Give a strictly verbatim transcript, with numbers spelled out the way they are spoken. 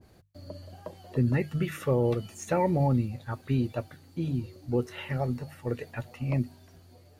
The night before the ceremony, a P W E was held for the attendees.